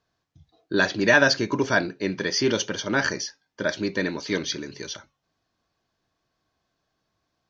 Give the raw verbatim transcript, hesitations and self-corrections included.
Las miradas que cruzan entre sí los personajes transmiten emoción silenciosa.